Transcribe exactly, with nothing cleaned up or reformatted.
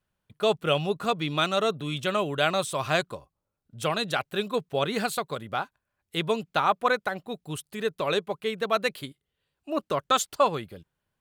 ଏକ ପ୍ରମୁଖ ବିମାନର ଦୁଇ ଜଣ ଉଡ଼ାଣ ସହାୟକ ଜଣେ ଯାତ୍ରୀଙ୍କୁ ପରିହାସ କରିବା ଏବଂ ତା'ପରେ ତାଙ୍କୁ କୁସ୍ତିରେ ତଳେ ପକେଇଦେବା ଦେଖି ମୁଁ ତଟସ୍ଥ ହୋଇଗଲି।